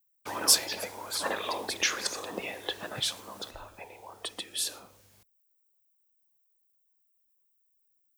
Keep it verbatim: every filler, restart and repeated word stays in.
I won't say anything worse. I will be truthful in the end, and I shall not allow anyone to do so.